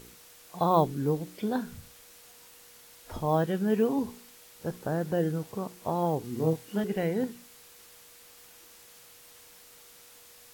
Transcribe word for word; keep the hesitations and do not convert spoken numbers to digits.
avlåtelig. Ta det med ro. Dette er bare noe avlåtelig greier.